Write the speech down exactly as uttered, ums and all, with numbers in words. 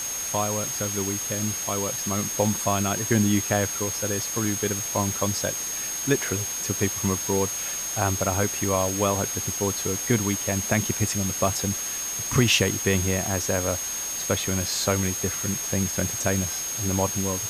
fireworks over the weekend. Fireworks at the moment, bonfire night. If you're in the U K, of course, that is probably a bit of a foreign concept, literally, to people from abroad. Um, but I hope you are well. Hope you're looking forward to a good weekend. Thank you for hitting on the button. Appreciate you being here as ever, especially when there's so many different things to entertain us in the modern world.